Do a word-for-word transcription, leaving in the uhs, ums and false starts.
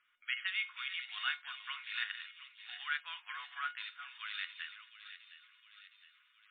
বেচেৰি ঘৈণী পলাই পত্ৰং দিলে শহুৰেকৰ ঘৰৰ পৰা টেলিফোন কৰিলে চেণ্ট্ৰ কৰিলে